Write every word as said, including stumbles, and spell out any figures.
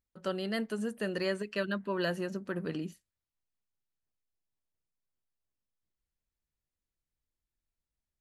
Serotonina, entonces tendrías de que una población súper feliz.